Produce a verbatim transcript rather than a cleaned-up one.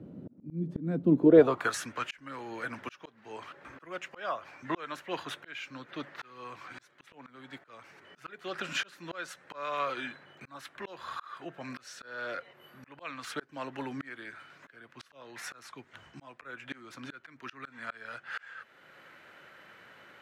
Niti ne toliko v redu, ker sem pač imel eno poškodbo. Drugače pa ja, bilo je nasploh uspešno tudi uh, iz poslovnega vidika. Za leto dva tisoč šestindvajset pa nasploh upam, da se globalno svet malo bolj umiri, ker je postal vse skupaj malo preveč divjo. Se mi zdi, da tempo življenja je